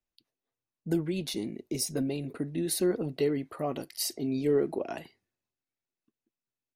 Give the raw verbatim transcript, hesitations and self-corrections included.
The region is the main producer of dairy products in Uruguay.